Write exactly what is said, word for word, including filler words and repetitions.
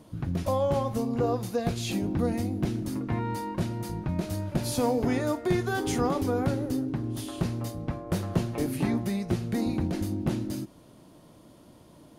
all the love that you bring. So we'll be the drummers if you be the beat.